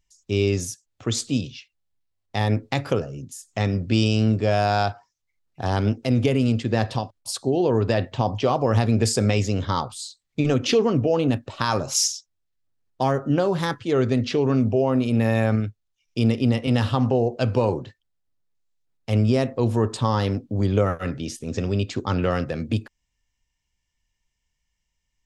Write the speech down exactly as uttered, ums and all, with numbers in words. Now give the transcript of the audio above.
is prestige and accolades and being uh, um, and getting into that top school or that top job or having this amazing house. You know, children born in a palace are no happier than children born in a, in a, in a, in a humble abode. And yet over time, we learn these things and we need to unlearn them because